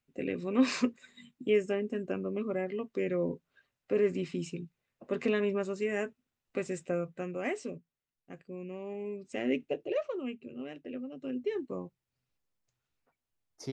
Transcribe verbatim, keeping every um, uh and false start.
teléfono y he estado intentando mejorarlo, pero, pero es difícil, porque la misma sociedad pues se está adaptando a eso, a que uno se adicte al teléfono y que uno vea el teléfono todo el tiempo.